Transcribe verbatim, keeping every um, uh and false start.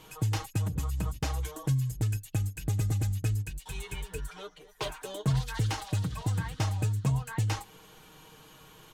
Get in the club, get fucked up.